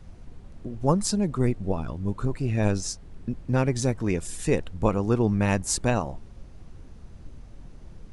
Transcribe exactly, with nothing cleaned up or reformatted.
Once in a great while, Mukoki has n- not exactly a fit, but a little mad spell.